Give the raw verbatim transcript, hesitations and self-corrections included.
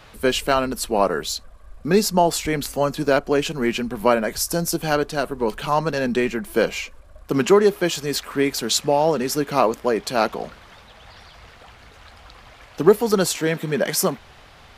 fish found in its waters. Many small streams flowing through the Appalachian region provide an extensive habitat for both common and endangered fish. The majority of fish in these creeks are small and easily caught with light tackle. The riffles in a stream can be an excellent